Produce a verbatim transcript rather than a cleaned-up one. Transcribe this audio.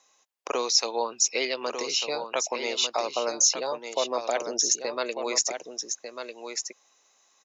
Però, segons ella mateixa reconeix, el valencià forma part d'un sistema lingüístic.